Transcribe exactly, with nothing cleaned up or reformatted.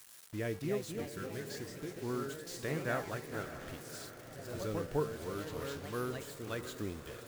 The ideal speaker makes his big words stand out like mountain peaks. His unimportant words are submerged like stream beds.